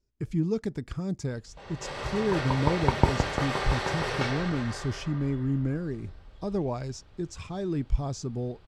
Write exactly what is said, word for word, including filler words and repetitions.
If you look at the context, it's clear the motive is to protect the woman so she may remarry. Otherwise, it's highly possible